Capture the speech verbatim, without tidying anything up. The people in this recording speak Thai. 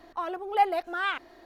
อ๋อแล้วเพิ่งเล่นเล็กมาก